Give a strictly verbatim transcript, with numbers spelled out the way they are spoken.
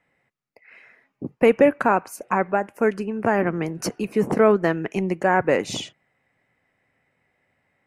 Paper cups are bad for the environment if you throw them in the garbage.